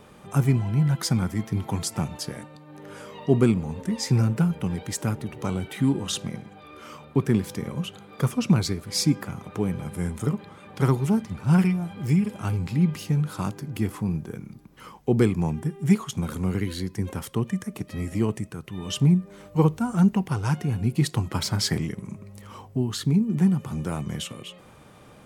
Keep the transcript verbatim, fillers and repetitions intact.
αδειμονεί να ξαναδεί την Κωνσταντσε. Ο Μπελμόντε συναντά τον επιστάτη του παλατιού Οσμήν. Ο τελευταίος, καθώς μαζεύει σίκα από ένα δένδρο, τραγουδά την άρια «Wir ein Liebchen hat gefunden». Ο Μπελμόντε, δίχως να γνωρίζει την ταυτότητα και την ιδιότητα του Οσμήν, ρωτά αν το παλάτι ανήκει στον Πασά Σέλιμ. Ο Οσμήν δεν απαντά αμέσως.